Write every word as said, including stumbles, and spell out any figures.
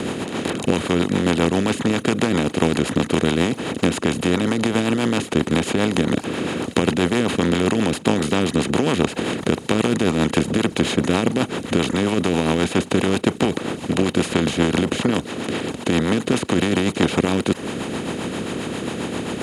O familiarumas niekada neatrodys natūraliai, nes kasdienėme gyvenime mes taip nesielgiame. Pardavėjo familiarumas toks dažnas bruožas, kad pradedantis dirbti šį darbą dažnai vadovaujasi stereotipu būti saldžiu ir lipšniu. Tai mitas, kurį reikia išrauti